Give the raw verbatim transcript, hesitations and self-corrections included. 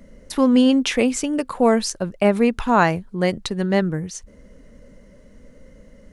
This will mean tracing the course of every pi lent to the members.